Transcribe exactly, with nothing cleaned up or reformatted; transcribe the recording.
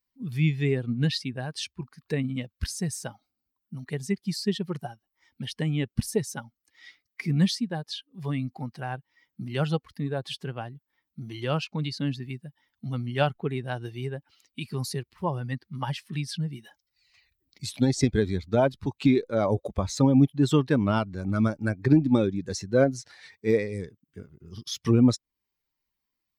viver nas cidades porque têm a percepção, não quer dizer que isso seja verdade, mas têm a percepção que nas cidades vão encontrar melhores oportunidades de trabalho, melhores condições de vida, uma melhor qualidade de vida e que vão ser provavelmente mais felizes na vida. Isso não é sempre a verdade, porque a ocupação é muito desordenada. Na, na grande maioria das cidades, é, os problemas